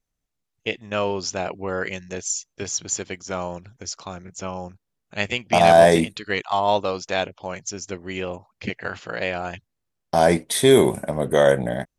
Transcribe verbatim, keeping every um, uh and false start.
it knows that we're in this this specific zone, this climate zone. And I think being able to I integrate all those data points is the real kicker for A I. I too am a gardener.